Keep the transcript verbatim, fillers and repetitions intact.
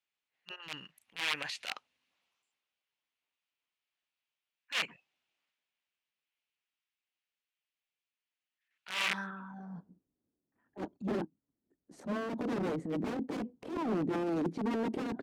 うん、思いました。はい。ああ。あ、いや、そんなことないですね。だいたい県で一番のキャラク